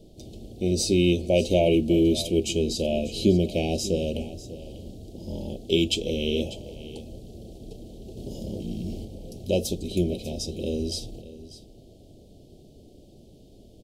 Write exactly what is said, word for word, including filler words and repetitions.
You can see Vitality Boost, which is uh, humic acid, uh, H A. Um, that's what the humic acid is.